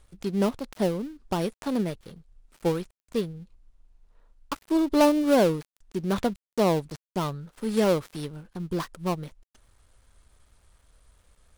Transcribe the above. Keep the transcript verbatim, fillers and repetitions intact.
did not atone by its honey-making for its sting. A full-blown rose did not absolve the sun for yellow fever and black vomit.